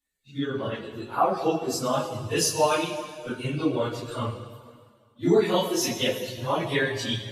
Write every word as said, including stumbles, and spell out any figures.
to be reminded that our hope is not in this body, but in the one to come. Your health is a gift, not a guarantee.